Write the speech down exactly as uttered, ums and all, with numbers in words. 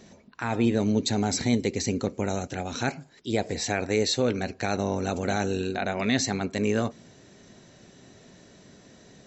Ha habido mucha más gente que se ha incorporado a trabajar y a pesar de eso el mercado laboral aragonés se ha mantenido